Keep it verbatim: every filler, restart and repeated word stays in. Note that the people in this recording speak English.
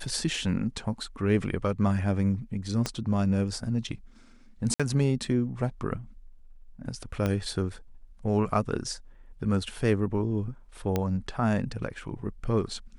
physician talks gravely about my having exhausted my nervous energy and sends me to Ratborough as the place of all others the most favourable for entire intellectual repose.